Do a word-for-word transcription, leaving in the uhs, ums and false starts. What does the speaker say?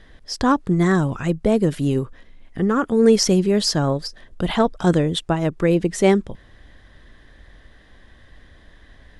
Stop now, I beg of you, and not only save yourselves, but help others by a brave example.